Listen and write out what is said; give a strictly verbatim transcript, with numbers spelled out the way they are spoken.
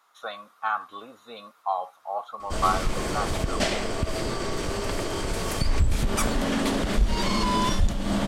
and leasing of automobiles nationally.